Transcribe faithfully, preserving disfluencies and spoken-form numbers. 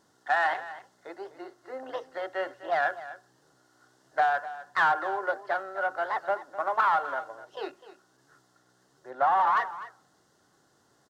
And it is distinctly stated here that Alula Chandra Kalasat Manomalakam. The Lord